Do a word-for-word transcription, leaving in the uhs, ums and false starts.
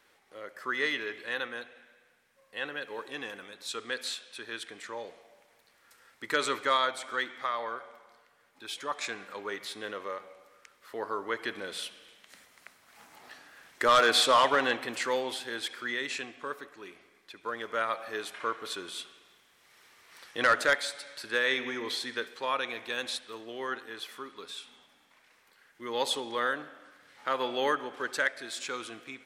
uh, created, animate, animate or inanimate, submits to his control. Because of God's great power, destruction awaits Nineveh for her wickedness. God is sovereign and controls his creation perfectly to bring about his purposes. In our text today, we will see that plotting against the Lord is fruitless. We will also learn how the Lord will protect his chosen people